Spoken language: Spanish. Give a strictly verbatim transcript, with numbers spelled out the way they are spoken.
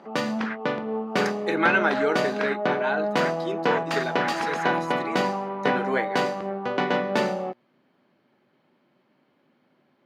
hermana mayor del rey Harald quinto y de la princesa Astrid de Noruega.